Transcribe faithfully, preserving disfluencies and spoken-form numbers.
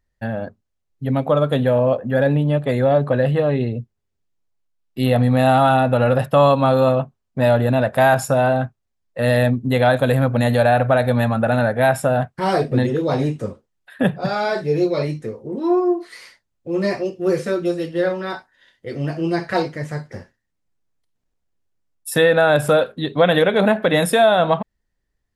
Eh, yo me acuerdo que yo, yo era el niño que iba al colegio y, y a mí me daba dolor de estómago, me dolían a la casa, eh, llegaba al colegio y me ponía a llorar para que me mandaran a la casa. Ay, En pues yo era el- igualito. Ah, yo era igualito. Uf, una, un- un- eso, yo, yo era una, eh, una, una calca exacta. sí, no, eso, y- bueno, yo creo que es una experiencia más